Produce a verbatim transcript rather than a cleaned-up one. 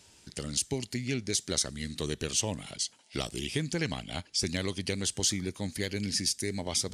el transporte y el desplazamiento de personas. La dirigente alemana señaló que ya no es posible confiar en el sistema basado